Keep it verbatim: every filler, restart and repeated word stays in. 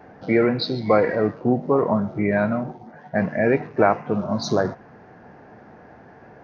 appearances by Al Kooper on piano and Eric Clapton on slide.